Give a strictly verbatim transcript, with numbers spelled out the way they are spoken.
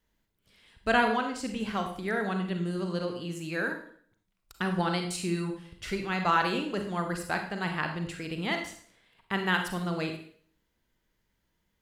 But I wanted to be healthier. I wanted to move a little easier. I wanted to treat my body with more respect than I had been treating it. And that's when the weight